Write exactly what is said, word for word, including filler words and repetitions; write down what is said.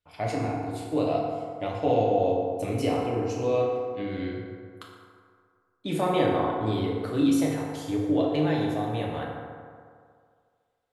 还是蛮不错的。然后怎么讲，就是说，嗯，一方面呢，你可以现场提货；另外一方面嘛，